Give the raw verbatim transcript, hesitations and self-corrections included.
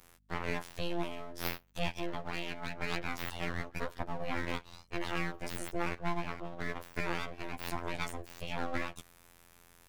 when our feelings get in the way and remind us of how uncomfortable we are and how this is not really a whole lot of fun and it certainly doesn't feel like